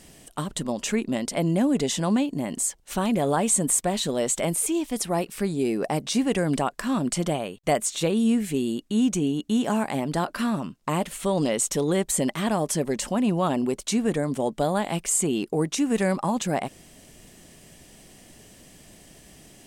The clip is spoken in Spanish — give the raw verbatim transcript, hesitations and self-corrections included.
optimal treatment, and no additional maintenance. Find a licensed specialist and see if it's right for you at Juvederm dot com today. That's J U V E D E R M dot com. Add fullness to lips in adults over twenty-one with Juvederm Volbella X C or Juvederm Ultra X C.